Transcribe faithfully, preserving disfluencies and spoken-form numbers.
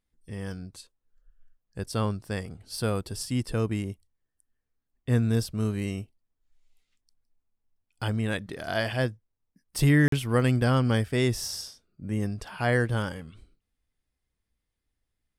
and its own thing. So to see Toby in this movie, I mean, I, I had tears running down my face the entire time.